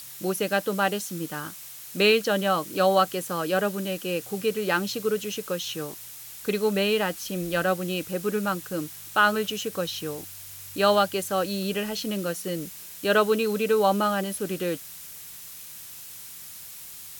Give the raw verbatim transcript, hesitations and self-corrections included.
모세가 또 말했습니다. 매일 저녁 여호와께서 여러분에게 고기를 양식으로 주실 것이요 그리고 매일 아침 여러분이 배부를 만큼 빵을 주실 것이요 여호와께서 이 일을 하시는 것은 여러분이 우리를 원망하는 소리를